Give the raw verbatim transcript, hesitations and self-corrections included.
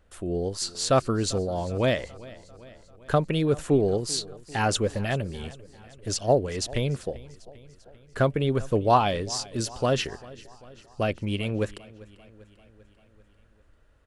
Fools suffers a long way. Company with fools, as with an enemy, is always painful. Company with the wise is pleasure, like meeting with